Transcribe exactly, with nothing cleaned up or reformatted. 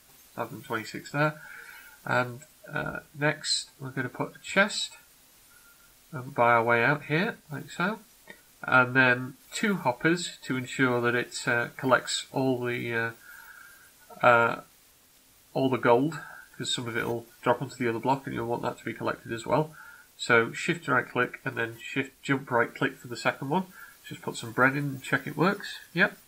one hundred twenty-six there. And uh, next we're going to put a chest by our way out here, like so. And then two hoppers to ensure that it uh, collects all the uh, uh, all the gold, because some of it will drop onto the other block and you'll want that to be collected as well. So shift right click and then shift jump right click for the second one. Just put some bread in and check it works. Yep,